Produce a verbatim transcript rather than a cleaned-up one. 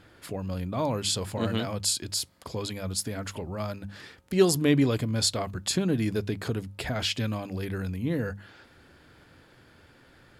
four million dollars so far. Mm-hmm. Now it's it's closing out its theatrical run. Feels maybe like a missed opportunity that they could have cashed in on later in the year.